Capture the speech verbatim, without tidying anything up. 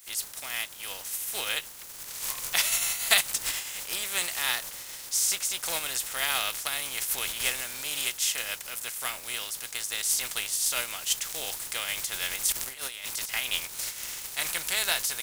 is plant your foot. And even at sixty kilometers per hour, planting your foot, you get an immediate chirp of the front wheels because there's simply so much torque going to them. It's really entertaining. And compare that to the